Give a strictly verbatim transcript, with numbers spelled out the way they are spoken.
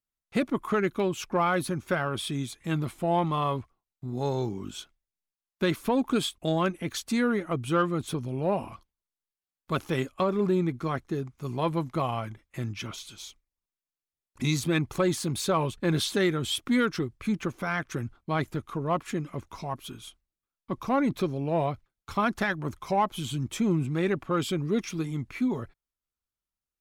hypocritical scribes and Pharisees in the form of woes. They focused on exterior observance of the law, but they utterly neglected the love of God and justice. These men placed themselves in a state of spiritual putrefaction like the corruption of corpses. According to the law, contact with corpses and tombs made a person ritually impure.